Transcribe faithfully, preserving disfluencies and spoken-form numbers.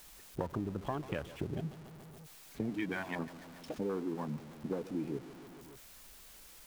Welcome to the podcast, Julian. Thank you, Daniel. Hello, everyone. Glad to be here.